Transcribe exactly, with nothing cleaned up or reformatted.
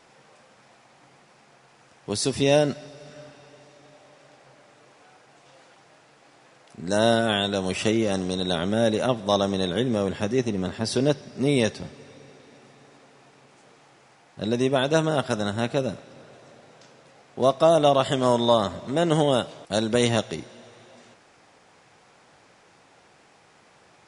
وسفيان لا أعلم شيئا من الأعمال أفضل من العلم والحديث لمن حسنت نيته. الذي بعده ما أخذنا هكذا. وقال رحمه الله: من هو البيهقي؟